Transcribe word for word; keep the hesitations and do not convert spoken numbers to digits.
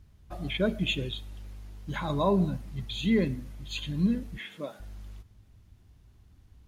ишәақәишьаз иҳалалны, ибзианы, ицқьаны ишәфа.